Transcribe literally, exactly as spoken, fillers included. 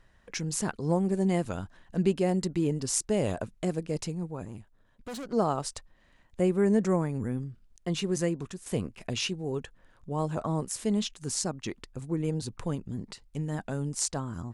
Bertram sat longer than ever and began to be in despair of ever getting away. But at last they were in the drawing-room, and she was able to think as she would, while her aunts finished the subject of William's appointment in their own style.